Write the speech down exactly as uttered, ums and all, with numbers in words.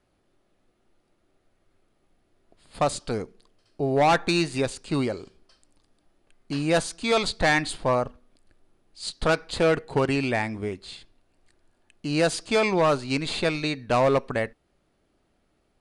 First, what is S Q L? S Q L stands for Structured Query Language. S Q L was initially developed at